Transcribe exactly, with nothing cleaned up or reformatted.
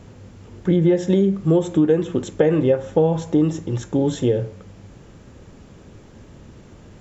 Previously, most students would spend their four stints in schools here.